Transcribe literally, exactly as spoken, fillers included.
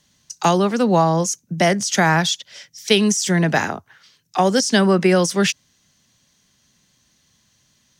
All over the walls, beds trashed, things strewn about. All the snowmobiles were